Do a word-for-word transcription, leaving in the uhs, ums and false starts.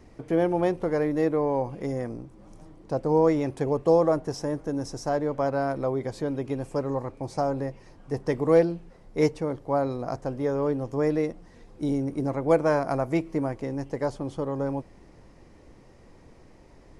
En el primer momento, Carabineros eh, trató y entregó todos los antecedentes necesarios para la ubicación de quienes fueron los responsables de este cruel hecho, el cual hasta el día de hoy nos duele y, y nos recuerda a las víctimas, que en este caso nosotros lo hemos